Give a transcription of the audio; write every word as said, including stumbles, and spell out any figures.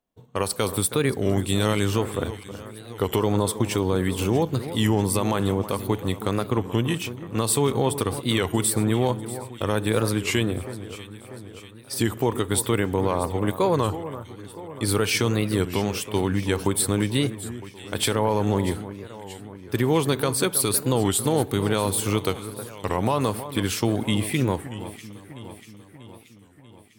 Рассказывает историю о генерале Жоффре, которому наскучило ловить животных, и он заманивает охотника на крупную дичь на свой остров и охотится на него ради развлечения. С тех пор, как история была опубликована, извращенная идея о том, что люди охотятся на людей, очаровала многих. Тревожная концепция снова и снова появлялась в сюжетах романов, телешоу и фильмов.